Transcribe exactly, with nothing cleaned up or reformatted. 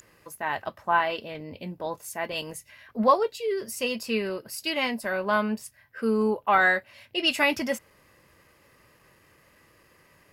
that apply in, in both settings. What would you say to students or alums who are maybe trying to decide